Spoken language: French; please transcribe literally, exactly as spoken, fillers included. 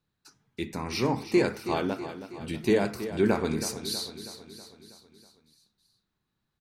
est un genre théâtral du théâtre de la Renaissance.